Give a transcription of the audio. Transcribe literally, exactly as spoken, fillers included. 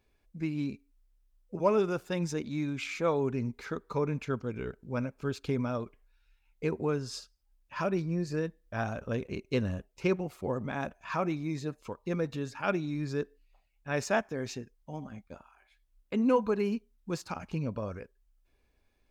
the one of the things that you showed in Code Interpreter when it first came out, it was how to use it uh, like in a table format, how to use it for images, how to use it. And I sat there and said, oh my gosh. And nobody was talking about it.